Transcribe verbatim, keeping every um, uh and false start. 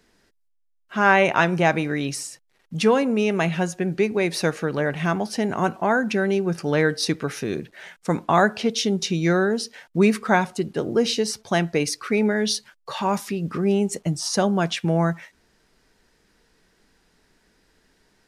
Hi, I'm Gabby Reese. Join me and my husband, big wave surfer Laird Hamilton, on our journey with Laird Superfood. From our kitchen to yours, we've crafted delicious plant-based creamers, coffee, greens, and so much more